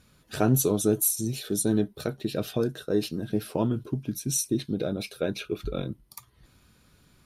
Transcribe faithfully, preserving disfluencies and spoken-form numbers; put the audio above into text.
Rantzau setzte sich für seine praktisch erfolgreichen Reformen publizistisch mit einer Streitschrift ein.